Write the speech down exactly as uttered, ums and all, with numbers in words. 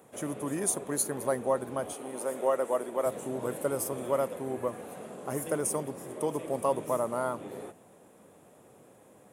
Tiro turista, por isso temos lá a engorda de Matinhos, a engorda agora de Guaratuba, a revitalização de Guaratuba, a revitalização do, de todo o Pontal do Paraná.